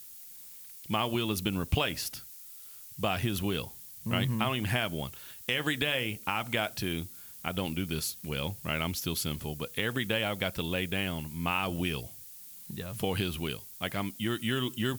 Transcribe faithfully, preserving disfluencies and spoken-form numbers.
My will has been replaced by his will, right? Mm-hmm. I don't even have one. Every day I've got to, I don't do this well, right? I'm still sinful, but every day I've got to lay down my will yeah. for his will. Like I'm, you're, you're, you're